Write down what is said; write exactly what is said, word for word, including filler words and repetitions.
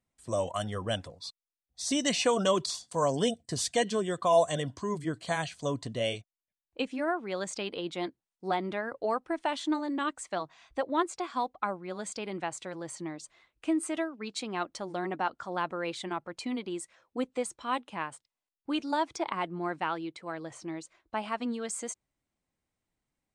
flow on your rentals. See the show notes for a link to schedule your call and improve your cash flow today. If you're a real estate agent, lender, or professional in Knoxville that wants to help our real estate investor listeners, consider reaching out to learn about collaboration opportunities with this podcast. We'd love to add more value to our listeners by having you assist